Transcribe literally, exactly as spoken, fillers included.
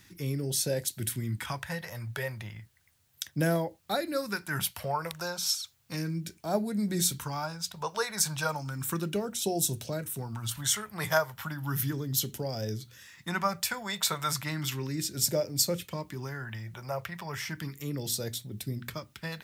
Anal sex between Cuphead and Bendy. Now, I know that there's porn of this, and I wouldn't be surprised, but ladies and gentlemen, for the Dark Souls of platformers, we certainly have a pretty revealing surprise. In about two weeks of this game's release, it's gotten such popularity that now people are shipping anal sex between Cuphead